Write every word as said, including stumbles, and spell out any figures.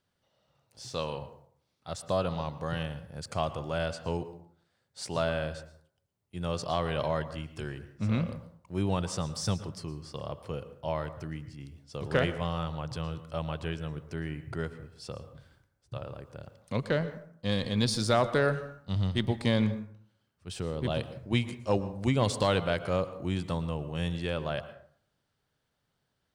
So I started my brand. It's called The Last Hope slash, you know, it's already R G three. Mm-hmm. So we wanted something simple too, so I put R three G. So okay. Rayvon, my Jones, uh, my jersey number three, Griffith. So started like that. Okay, and, and this is out there. Mm-hmm. People can, for sure. People. Like we, uh, we gonna start it back up. We just don't know when yet. Like